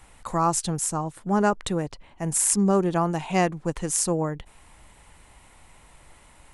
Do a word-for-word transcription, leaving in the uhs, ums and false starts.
crossed himself, went up to it, and smote it on the head with his sword.